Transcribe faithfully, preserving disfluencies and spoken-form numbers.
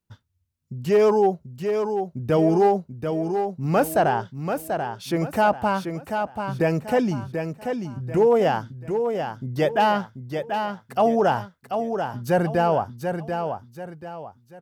gero, gero, dauro, dauro, masara, masara, shinkafa, shinkafa, dankali, dankali, doya, doya, gyada, gyada, ƙaura, ƙaura, jardawa, jardawa, jardawa.